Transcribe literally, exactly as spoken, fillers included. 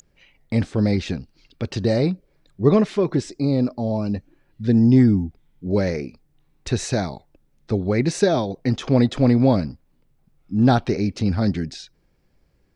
information. But today, we're going to focus in on the new way to sell. The way to sell in twenty twenty-one, not the eighteen hundreds.